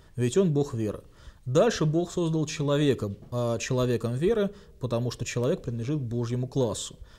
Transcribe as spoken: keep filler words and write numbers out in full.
Ведь он Бог веры. Дальше Бог создал человека человеком веры, потому что человек принадлежит к Божьему классу.